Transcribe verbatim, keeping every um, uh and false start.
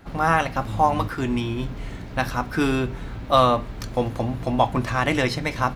มากเลยครับห้องเมื่อคืนนี้นะครับคือเออผมผมผมบอกคุณทาได้เลยใช่ไหมครับ